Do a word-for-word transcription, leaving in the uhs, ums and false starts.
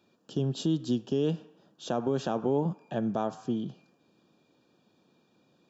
Kimchi Jjigae Shabu Shabu and Barfi